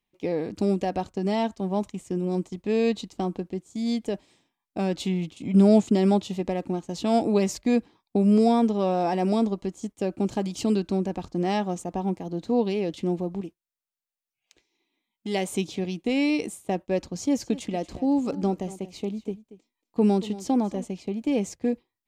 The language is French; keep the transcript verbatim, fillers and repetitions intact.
que ton ta partenaire, ton ventre, il se noue un petit peu, tu te fais un peu petite, euh, tu, tu, non, finalement, tu fais pas la conversation, ou est-ce que au moindre, euh, à la moindre petite contradiction de ton ta partenaire, ça part en quart de tour et euh, tu l'envoies bouler. La sécurité, ça peut être aussi, est-ce que tu la trouves dans ta sexualité ? Comment tu te sens dans ta sexualité ? Est-ce que